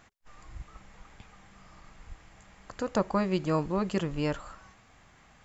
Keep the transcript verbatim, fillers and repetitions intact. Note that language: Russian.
кто такой видеоблогер вверх